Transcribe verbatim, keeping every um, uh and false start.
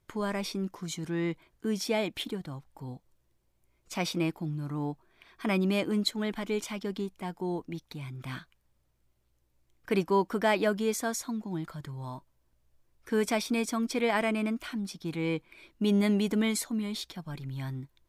부활하신 구주를 의지할 필요도 없고 자신의 공로로 하나님의 은총을 받을 자격이 있다고 믿게 한다. 그리고 그가 여기에서 성공을 거두어 그 자신의 정체를 알아내는 탐지기를 믿는 믿음을 소멸시켜버리면